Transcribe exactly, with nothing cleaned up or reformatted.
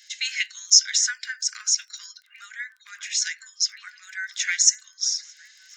Vehicles are sometimes also called motor quadricycles or motor tricycles.